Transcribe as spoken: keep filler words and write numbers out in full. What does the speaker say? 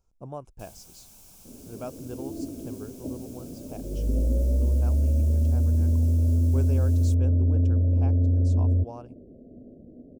A month passes, and about the middle of September the little ones hatch, but without leaving their tabernacle, where they are to spend the winter packed in soft wadding.